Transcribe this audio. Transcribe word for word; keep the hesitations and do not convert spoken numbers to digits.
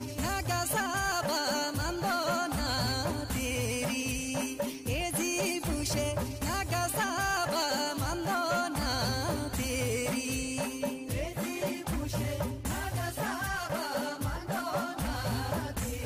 ढाका साबा मान्दना तेरी एजी पुषे ढाका साबा मान्दना तेरी एजी पुषे ढाका साबा